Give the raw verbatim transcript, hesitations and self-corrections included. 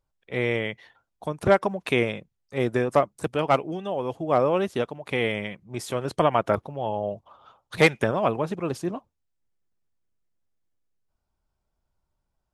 Eh, contra como que eh, de otra- se puede jugar uno o dos jugadores y ya como que misiones para matar como gente, ¿no? Algo así por el estilo.